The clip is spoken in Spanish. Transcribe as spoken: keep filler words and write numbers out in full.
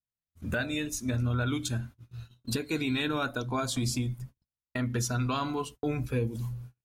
Daniels ganó la lucha, ya que Dinero atacó a Suicide, empezando ambos un feudo.